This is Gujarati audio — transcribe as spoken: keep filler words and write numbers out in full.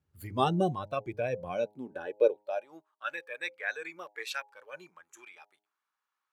વિમાનમાં માતા પિતાએ બાળકનું ડાયપર ઉતાર્યું અને તેને ગેલેરીમાં પેશાબ કરવાની મંજૂરી આપી.